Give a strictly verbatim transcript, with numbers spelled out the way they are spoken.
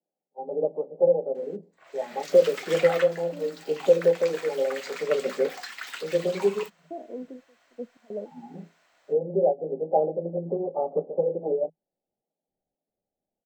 আমরা যেটা প্রসেসরের কথা বলি যে আমার তো ব্যক্তিগতভাবে আমার ওই ইন্টেল বেসে বেশি ভালো লাগে প্রসেসর বেসে, কিন্তু তুমি যদি এএমডি রাখতে দিতে তাহলে তুমি কিন্তু প্রসেসরে তুমি